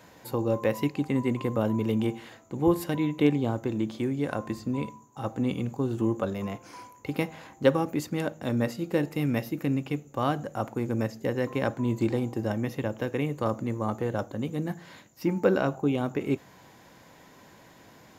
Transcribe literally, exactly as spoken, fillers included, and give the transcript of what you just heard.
होगा, पैसे कितने दिन के बाद मिलेंगे, तो वो सारी डिटेल यहाँ पे लिखी हुई है। आप इसने आपने इनको ज़रूर पढ़ लेना है, ठीक है। जब आप इसमें मैसेज करते हैं, मैसेज करने के बाद आपको एक मैसेज आता है कि अपनी ज़िला इंतज़ामिया से रब्ता करें, तो आपने वहाँ पे रब्ता नहीं करना। सिंपल आपको यहाँ पे एक